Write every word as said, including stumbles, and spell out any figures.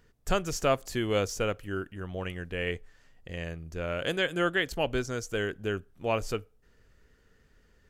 tons of stuff to uh, set up your, your morning or day. And uh, and they're, they're a great small business. They're, they're a lot of stuff.